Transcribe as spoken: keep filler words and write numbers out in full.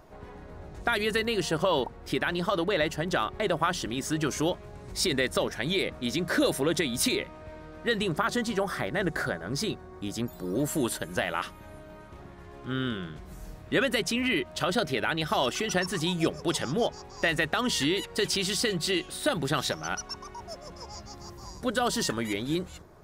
大约在那个时候，铁达尼号的未来船长爱德华·史密斯就说：“现在造船业已经克服了这一切，认定发生这种海难的可能性已经不复存在了。”嗯，人们在今日嘲笑铁达尼号宣传自己永不沉没，但在当时，这其实甚至算不上什么。不知道是什么原因，